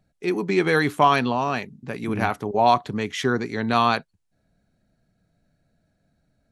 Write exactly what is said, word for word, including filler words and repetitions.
it would be a very fine line that you would have to walk to make sure that you're not